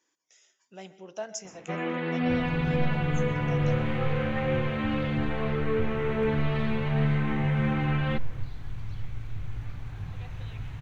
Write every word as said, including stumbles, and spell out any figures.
La importància d'aquest